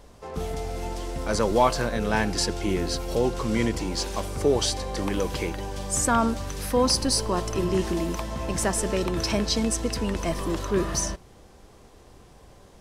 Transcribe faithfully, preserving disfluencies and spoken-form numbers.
As our water and land disappears, whole communities are forced to relocate. Some forced to squat illegally, exacerbating tensions between ethnic groups.